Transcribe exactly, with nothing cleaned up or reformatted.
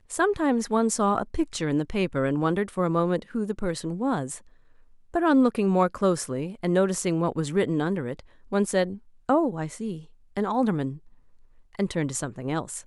Sometimes one saw a picture in the paper and wondered for a moment who the person was. But on looking more closely and noticing what was written under it, one said, "Oh, I see, an alderman," and turned to something else.